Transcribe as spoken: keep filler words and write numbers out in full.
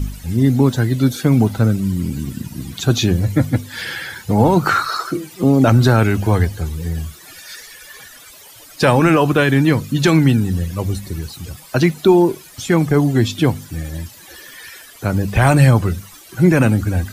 이 뭐 자기도 수영 못하는 처지에 어, 그, 어, 남자를 구하겠다고. 예. 자, 오늘 러브다이리는요 이정민님의 러브스토리였습니다. 아직도 수영 배우고 계시죠? 네. 다음에 대한해협을 횡단하는 그날.